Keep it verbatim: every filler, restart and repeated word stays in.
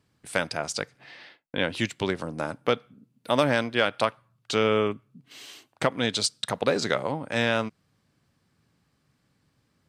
fantastic. You know, huge believer in that. But on the other hand, yeah, I talked to a company just a couple days ago, and